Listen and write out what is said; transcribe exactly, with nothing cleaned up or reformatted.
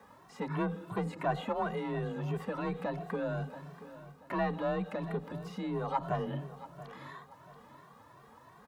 ces deux prédications et je ferai quelques clins d'œil, quelques petits rappels.